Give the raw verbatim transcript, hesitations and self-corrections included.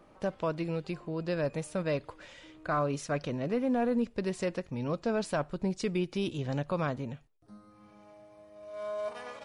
podignutih u devetnaestom veku. Kao i svake nedelje, narednih pedesetak minuta vaš saputnik će biti Ivana Komadina.